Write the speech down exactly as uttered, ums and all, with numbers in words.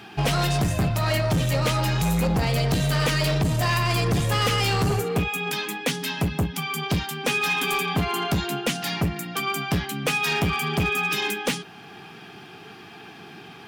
Ночь с тобою идем, куда я не знаю, куда я не знаю.